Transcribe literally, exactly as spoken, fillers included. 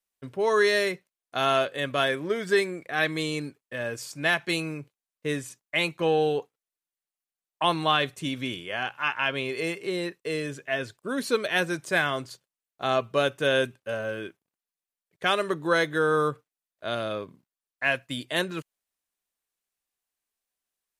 Poirier, uh, and by losing, I mean uh, snapping his ankle on live T V. I, I, I mean, it, it is as gruesome as it sounds, uh, but uh, uh, Conor McGregor, uh, at the end of